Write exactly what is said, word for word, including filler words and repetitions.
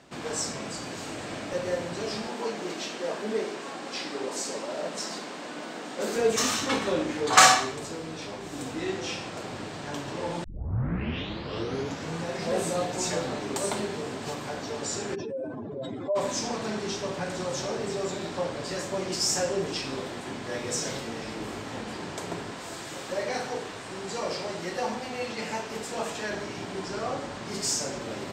بس بدنجاش رو با یک دهم کیلو ساعت مثلا یک رو کاری کرده مثلا نشان یک انجام شما تا یک تا پنجاه و چهار اجازه کار کنید از با یک سرم کیلو دیگه سکنه دیگه خب اینجا شما یه دهم انرژی حد اطلاف کردی اینجا یک سرم